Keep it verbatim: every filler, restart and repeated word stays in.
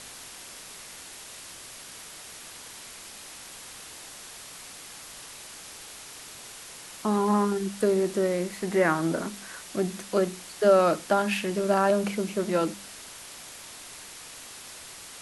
啊，对对对，是这样的。我我记得当时就大家用 Q Q 比较